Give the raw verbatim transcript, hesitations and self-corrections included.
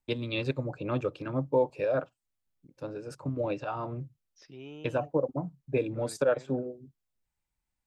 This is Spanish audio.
Y el niño dice como que no, yo aquí no me puedo quedar. Entonces es como esa, mm, esa Sí, forma de él lo mostrar entiendo. su,